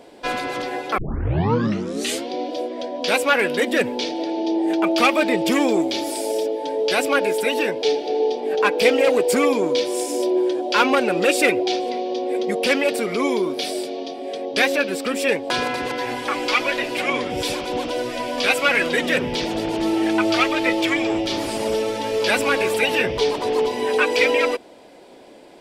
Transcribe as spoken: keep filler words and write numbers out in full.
That's my religion. I'm covered in jewels. That's my decision. I came here with tools. I'm on a mission. You came here to lose. That's your description. I'm covered in jewels. That's my religion. I'm covered in jewels. That's my decision. I came here with